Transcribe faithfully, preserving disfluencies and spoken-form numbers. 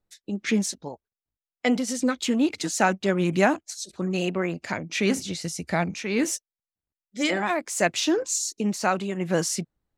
in principle. And this is not unique to Saudi Arabia, so for neighboring countries, G C C countries. There are exceptions in Saudi universities